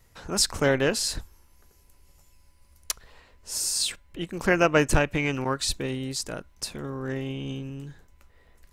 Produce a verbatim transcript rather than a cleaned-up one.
Let's clear this. You can clear that by typing in workspace.terrain